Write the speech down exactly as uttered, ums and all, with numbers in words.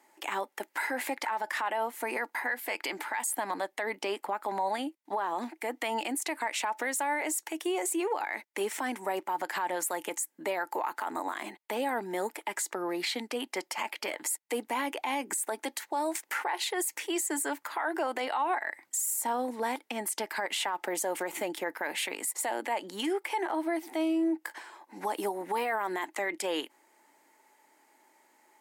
out the perfect avocado for your perfect impress them on the third date guacamole? Well, good thing Instacart shoppers are as picky as you are. They find ripe avocados like it's their guac on the line. They are milk expiration date detectives. They bag eggs like the twelve precious pieces of cargo they are. So let Instacart shoppers overthink your groceries so that you can overthink what you'll wear on that third date.